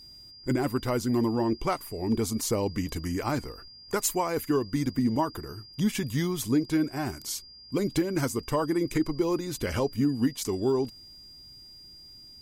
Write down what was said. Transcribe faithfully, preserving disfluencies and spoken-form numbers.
And advertising on the wrong platform doesn't sell B two B either. That's why if you're a B two B marketer, you should use LinkedIn Ads. LinkedIn has the targeting capabilities to help you reach the world.